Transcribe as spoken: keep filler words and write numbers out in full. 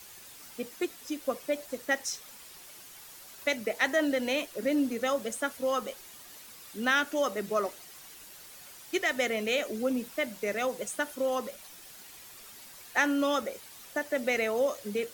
ɗi pecci ko pecce tati. Fedde adande nde rendi rewɓe safroɓe naatoɓe bolok. Ɗiɗaɓere nde woni fedde rewɓe safroɓe ɗannoɓe. Tatabere o nde